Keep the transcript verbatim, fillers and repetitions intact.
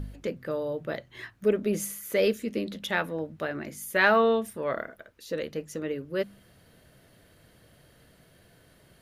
to go, but would it be safe, you think, to travel by myself, or should I take somebody with